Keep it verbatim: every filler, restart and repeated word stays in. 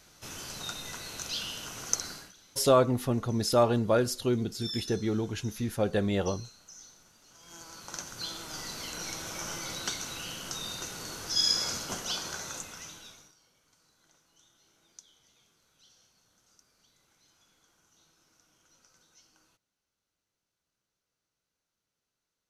Aussagen von Kommissarin Wallström bezüglich der biologischen Vielfalt der Meere.